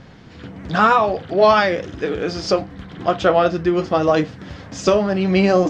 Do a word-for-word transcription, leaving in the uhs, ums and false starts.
How? Why? This is so much I wanted to do with my life. So many meals.